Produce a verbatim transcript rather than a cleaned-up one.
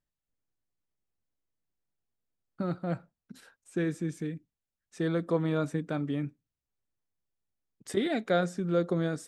Sí, sí, sí. Sí, lo he comido así también. Sí, acá sí lo he comido así.